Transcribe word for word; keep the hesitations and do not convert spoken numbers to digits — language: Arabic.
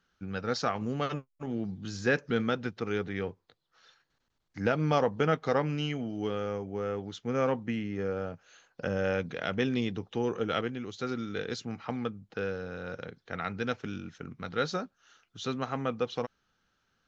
المدرسة عموما وبالذات من مادة الرياضيات. لما ربنا كرمني و... و... واسمه ده يا ربي، آه، آه، قابلني دكتور، قابلني الأستاذ اللي اسمه محمد، آه، كان عندنا في ال- في المدرسة. الأستاذ محمد ده بصراحة